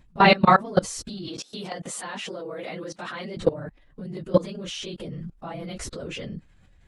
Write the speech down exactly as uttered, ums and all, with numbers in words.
By a marvel of speed, he had the sash lowered and was behind the door when the building was shaken by an explosion.